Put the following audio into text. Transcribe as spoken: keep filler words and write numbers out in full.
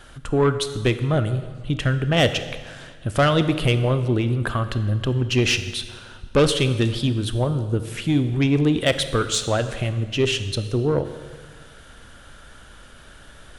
towards the big money, he turned to magic, and finally became one of the leading continental magicians, boasting that he was one of the few really expert sleight-of-hand magicians of the world.